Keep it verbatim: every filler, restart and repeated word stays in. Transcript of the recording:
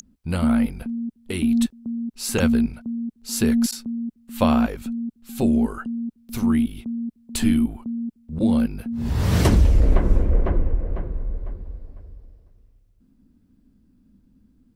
nine, eight, seven, six, five, four, three, two, one.